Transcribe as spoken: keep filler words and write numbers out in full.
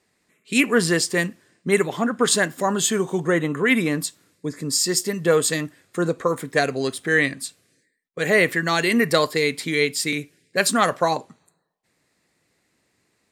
Heat resistant, made of one hundred percent pharmaceutical grade ingredients with consistent dosing for the perfect edible experience. But hey, if you're not into Delta eight T H C, that's not a problem.